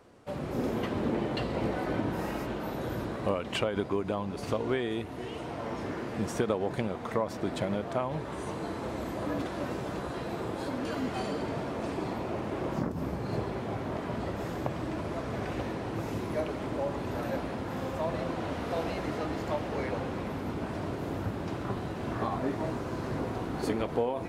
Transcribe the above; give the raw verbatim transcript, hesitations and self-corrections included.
Or try to go down the subway instead of walking across to Chinatown. Singapore